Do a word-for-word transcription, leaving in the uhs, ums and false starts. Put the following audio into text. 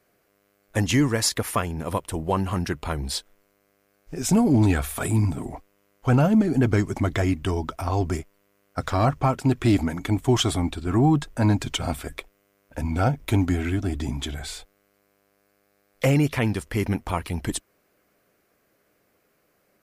And you risk a fine of up to one hundred pounds. It's not only a fine, though. When I'm out and about with my guide dog, Albie, a car parked on the pavement can force us onto the road and into traffic. And that can be really dangerous. Any kind of pavement parking puts